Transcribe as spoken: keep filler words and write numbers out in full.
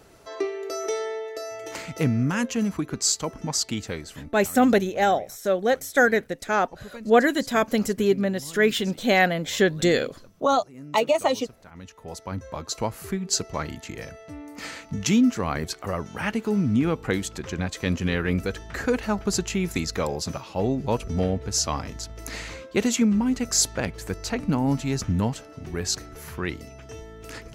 Imagine if we could stop mosquitoes from... By somebody else. So let's start at the top. What are the top things that the administration can and should do? Well, I guess I should... damage caused by bugs to our food supply each year. Gene drives are a radical new approach to genetic engineering that could help us achieve these goals and a whole lot more besides. Yet as you might expect, the technology is not risk-free.